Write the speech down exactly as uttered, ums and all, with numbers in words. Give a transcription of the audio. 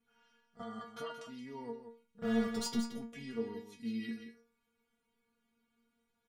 как ее, так сказать, группировать и